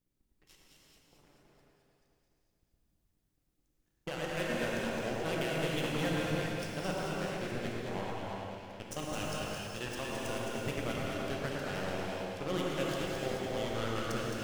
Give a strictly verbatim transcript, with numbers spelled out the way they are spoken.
Yeah, I, I think that's helpful. And again, you know, we have different things, and that's not bad, because I think we're all wrong. And sometimes it's helpful to think about a different dialogue, to really catch the full flavor, to